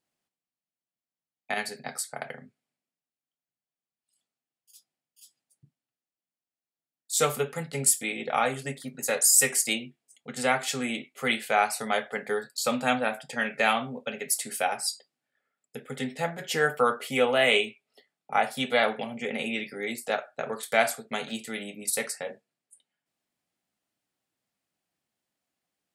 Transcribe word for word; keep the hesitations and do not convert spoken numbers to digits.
and an X pattern. So for the printing speed, I usually keep this at sixty, which is actually pretty fast for my printer. Sometimes I have to turn it down when it gets too fast. The printing temperature for P L A, I keep it at one hundred eighty degrees. That, that works best with my E three D V six head.